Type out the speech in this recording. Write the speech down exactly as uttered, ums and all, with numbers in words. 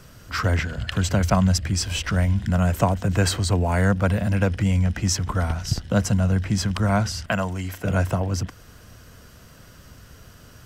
treasure. First I found this piece of string, and then I thought that this was a wire, but it ended up being a piece of grass. That's another piece of grass, and a leaf that I thought was a